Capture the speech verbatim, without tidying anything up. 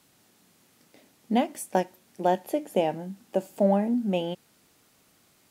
Next, let's examine the foreign main